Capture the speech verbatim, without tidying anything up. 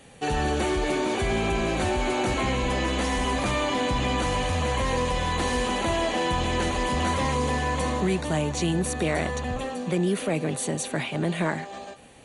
Replay Jean Spirit, the new fragrances for him and her.